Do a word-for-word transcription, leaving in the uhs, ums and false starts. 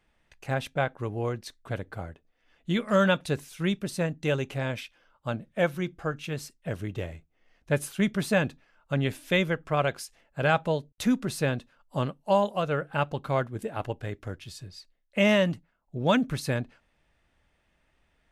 the Cashback Rewards credit card. You earn up to three percent daily cash on every purchase every day. That's three percent on your favorite products at Apple, two percent on all other Apple Card with Apple Pay purchases, and one percent